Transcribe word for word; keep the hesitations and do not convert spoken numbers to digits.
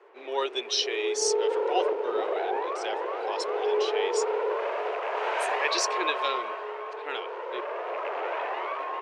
more than Chase, uh, for both Burrow and, and Stafford cost more than Chase. I just kind of, um, I don't know. It,